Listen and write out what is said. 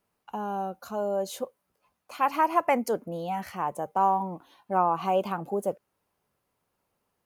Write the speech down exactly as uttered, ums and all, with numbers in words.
เอ่อ คือชุ ถ้า ถ้า ถ้าเป็นจุดนี้อะค่ะ จะต้องรอให้ทางผู้จัด